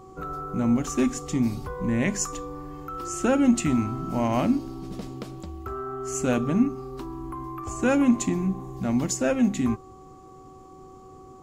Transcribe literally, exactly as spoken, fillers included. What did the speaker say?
Number sixteen. Next, seventeen. one, seven, seventeen. Number seventeen.